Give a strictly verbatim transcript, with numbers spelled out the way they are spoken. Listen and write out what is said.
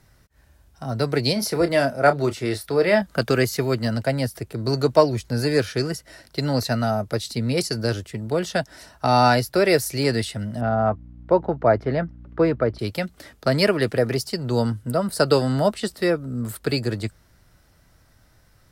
Добрый день. Сегодня рабочая история, которая сегодня наконец-таки благополучно завершилась. Тянулась она почти месяц, даже чуть больше. А, история в следующем. А, покупатели по ипотеке планировали приобрести дом. Дом в садовом обществе в пригороде